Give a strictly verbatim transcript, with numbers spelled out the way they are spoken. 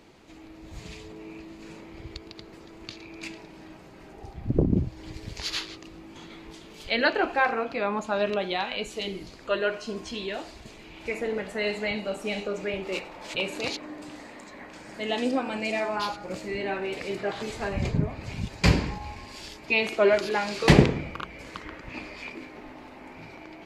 El otro carro que vamos a verlo allá es el color chinchillo, que es el Mercedes-Benz doscientos veinte ese. De la misma manera va a proceder a ver el tapiz adentro, que es color blanco.